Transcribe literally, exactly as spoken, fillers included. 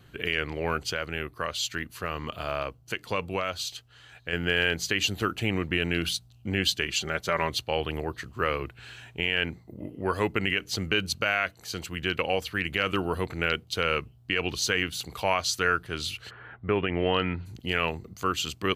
and Lawrence Avenue across the street from uh, Fit Club West. And then Station thirteen would be a new new station. That's out on Spalding Orchard Road. And we're hoping to get some bids back. Since we did all three together, we're hoping to, to be able to save some costs there, because building one, you know, versus